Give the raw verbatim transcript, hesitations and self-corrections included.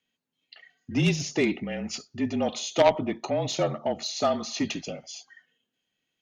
These statements did not stop the concern of some citizens.